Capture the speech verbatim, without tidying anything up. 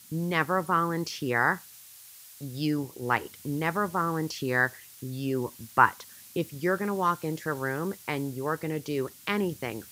never volunteer you light. Never volunteer you but. If you're going to walk into a room and you're going to do anything